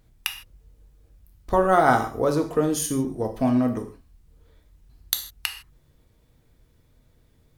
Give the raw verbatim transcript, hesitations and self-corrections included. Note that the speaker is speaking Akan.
Pɔra a wɔdze kora nsu wɔ pon no do.